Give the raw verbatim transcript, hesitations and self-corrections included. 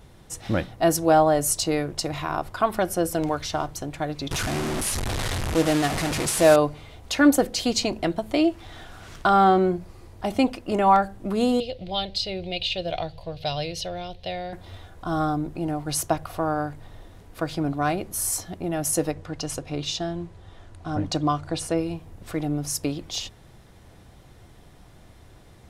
right. as well as to, to have conferences and workshops and try to do trainings within that country. So in terms of teaching empathy, um, I think, you know, our, we want to make sure that our core values are out there, um, you know, respect for, for human rights, you know, civic participation, um, right. democracy, freedom of speech.